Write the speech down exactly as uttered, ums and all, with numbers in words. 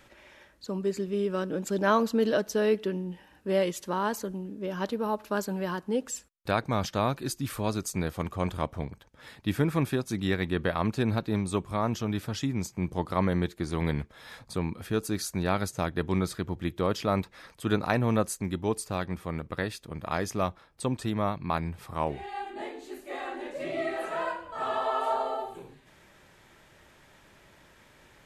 So ein bisschen, wie werden unsere Nahrungsmittel erzeugt und wer isst was und wer hat überhaupt was und wer hat nichts. Dagmar Stark ist die Vorsitzende von Kontrapunkt. Die fünfundvierzigjährige Beamtin hat im Sopran schon die verschiedensten Programme mitgesungen. Zum vierzigsten Jahrestag der Bundesrepublik Deutschland, zu den hundertsten Geburtstagen von Brecht und Eisler zum Thema Mann, Frau.